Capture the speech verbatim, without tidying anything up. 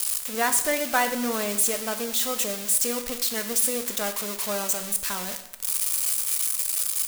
Exasperated by the noise, yet loving children, Steele picked nervously at the dark little coils on his palette.